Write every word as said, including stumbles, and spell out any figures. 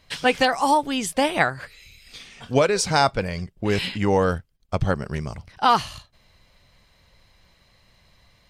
Like they're always there. What is happening with your apartment remodel? Oh.